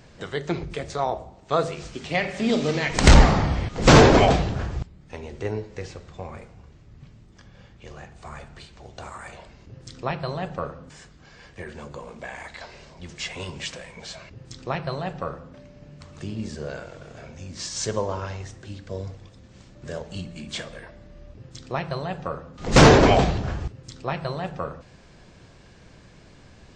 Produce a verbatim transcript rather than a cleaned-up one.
The victim gets all fuzzy. He can't feel the next. And you didn't disappoint. You let five people die. Like a leper. There's no going back. You've changed things. Like a leper. These, uh, these civilized people, they'll eat each other. Like a leper. Like a leper.